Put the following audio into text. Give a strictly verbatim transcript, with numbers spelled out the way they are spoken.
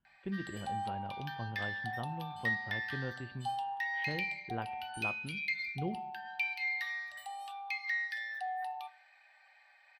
findet er in seiner umfangreichen Sammlung von zeitgenössischen Schellackplatten, Not